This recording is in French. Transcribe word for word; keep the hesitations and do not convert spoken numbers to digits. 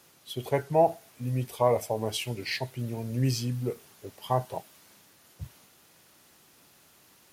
Ce traitement limitera la formation de champignons nuisibles au printemps.